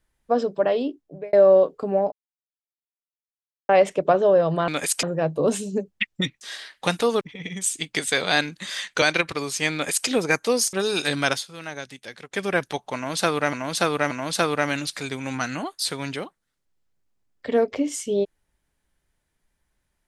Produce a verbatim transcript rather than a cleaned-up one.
Paso por ahí, veo como, ¿sabes qué pasó? Veo más No, es que gatos. ¿cuánto duras? Y que se van, que van reproduciendo. Es que los gatos, el embarazo de una gatita, creo que dura poco, ¿no? O sea, dura, ¿no? O sea, dura, ¿no? O sea, dura menos que el de un humano, según yo. Creo que sí.